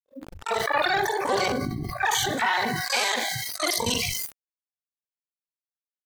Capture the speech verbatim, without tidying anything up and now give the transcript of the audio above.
I was going to question time, and this week